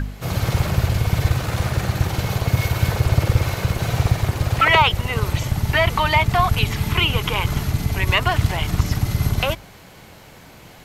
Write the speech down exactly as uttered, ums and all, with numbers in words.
Great news! Bergoletto is free again. Remember, friends?